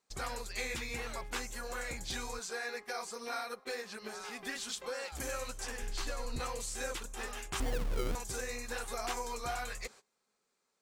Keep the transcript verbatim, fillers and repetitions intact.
Stones Indian, my pinky ring Jewish, and it costs a lot of Benjamins. You disrespect penalty, show no sympathy. I'm saying that's a whole lot of